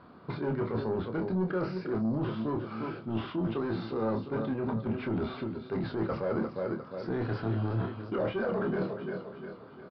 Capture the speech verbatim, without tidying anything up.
irgi profesionalus pirtininkas ir mūsų visų čionais pirtininkų pirčiulis. Taigi sveikas, Vaidai. Sveikas, Vaidai. Jo, šiandien pakalbėsiu.